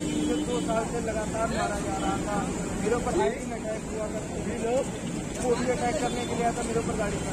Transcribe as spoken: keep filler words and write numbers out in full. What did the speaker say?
दो साल से लगातार मारा जा रहा था, मेरे ऊपर हाइटिंग अटैक हुआ करते थे लोग, वो भी अटैक करने के लिए आता मेरे ऊपर गाड़ी